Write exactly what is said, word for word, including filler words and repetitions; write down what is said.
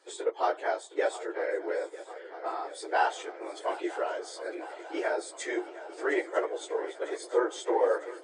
just did a podcast yesterday with uh, Sebastian, who owns Funky Fries, and he has two, three incredible stores, but his third store